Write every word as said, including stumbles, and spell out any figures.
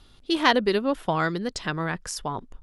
He had a bit of a farm in the tamarack swamp.